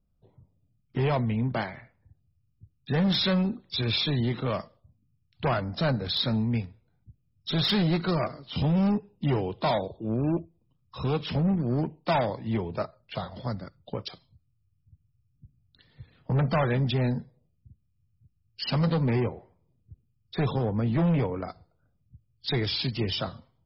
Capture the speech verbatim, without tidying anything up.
也要明白，人生只是一个短暂的生命，只是一个从有到无和从无到有的转换的过程。我们到人间什么都没有，最后我们拥有了这个世界上